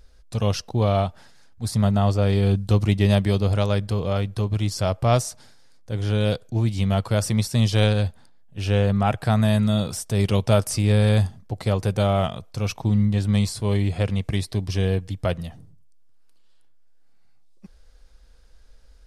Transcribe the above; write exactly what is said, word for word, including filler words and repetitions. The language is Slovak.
trošku a musí mať naozaj dobrý deň, aby odohral aj, do, aj dobrý zápas. Takže uvidíme. Ako ja si myslím, že, že Markkanen z tej rotácie, pokiaľ teda trošku nezmení svoj herný prístup, že vypadne.